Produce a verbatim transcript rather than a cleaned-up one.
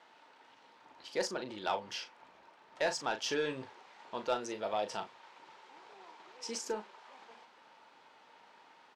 Ich gehe erstmal in die Lounge. Erstmal chillen und dann sehen wir weiter. Siehst du?